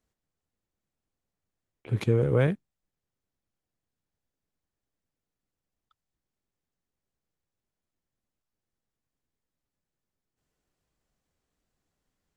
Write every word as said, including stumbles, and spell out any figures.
Le Québec, ouais.